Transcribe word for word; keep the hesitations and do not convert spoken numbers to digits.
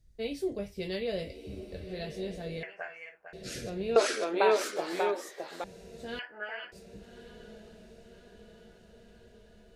Me hizo un cuestionario de, de relaciones abiertas. Tu amigo, tu amigo, basta, basta. basta. Ya,